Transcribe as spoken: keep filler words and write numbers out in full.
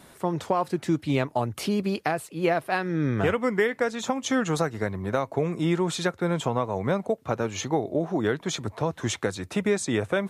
from twelve to two p.m. on T B S E F M. 여러분 내일까지 청취율 조사 기간입니다. 공이로 시작되는 전화가 오면 꼭 받아주시고 오후 열두 시부터 두 시까지 T B S E F M